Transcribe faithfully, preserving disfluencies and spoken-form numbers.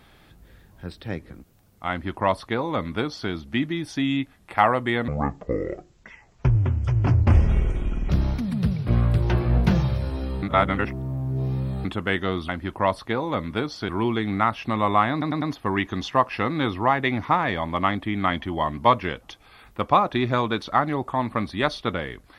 has taken. I'm Hugh Crosskill, and this is B B C Caribbean Report. Tobago's I'm Hugh Crosskill, and this ruling National Alliance for Reconstruction is riding high on the nineteen ninety-one budget. The party held its annual conference yesterday.